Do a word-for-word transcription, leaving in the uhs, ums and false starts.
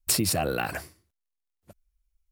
sisällään.